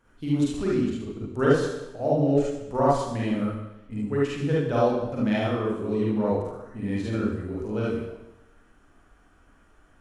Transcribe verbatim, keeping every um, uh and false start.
He was pleased with the brisk, almost brusque manner in which he had dealt with the matter of William Roper in his interview with Olivia.